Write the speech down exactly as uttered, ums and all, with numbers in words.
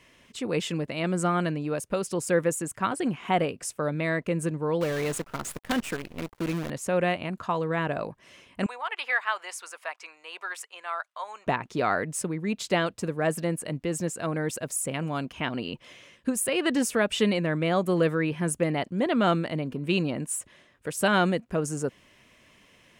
The situation with Amazon and the U S Postal Service is causing headaches for Americans in rural areas across the country, including Minnesota and Colorado. And we wanted to hear how this was affecting neighbors in our own backyard, so we reached out to the residents and business owners of San Juan County, who say the disruption in their mail delivery has been, at minimum, an inconvenience. For some, it poses a